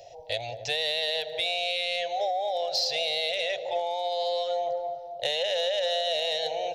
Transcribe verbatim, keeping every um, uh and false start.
امتى بموسيقون